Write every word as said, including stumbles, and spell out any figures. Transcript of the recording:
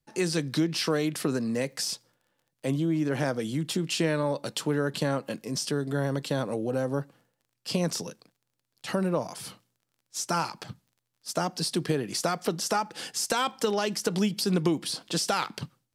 is a good trade for the Knicks. And you either have a YouTube channel, a Twitter account, an Instagram account, or whatever, cancel it. Turn it off. Stop. Stop the stupidity. Stop for stop. Stop the likes, the bleeps, and the boops. Just stop.